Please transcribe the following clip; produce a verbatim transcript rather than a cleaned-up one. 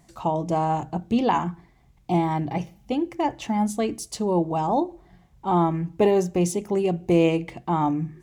called uh, a pila, and I think that translates to a well, um, but it was basically a big um,